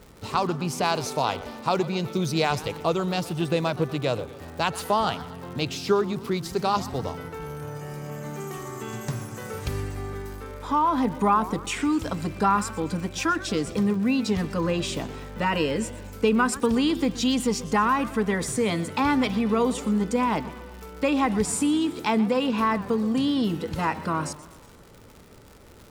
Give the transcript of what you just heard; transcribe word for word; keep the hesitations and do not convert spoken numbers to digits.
how to be satisfied, how to be enthusiastic, other messages they might put together. That's fine. Make sure you preach the gospel, though. Paul had brought the truth of the gospel to the churches in the region of Galatia. That is, they must believe that Jesus died for their sins and that he rose from the dead. They had received and they had believed that gospel.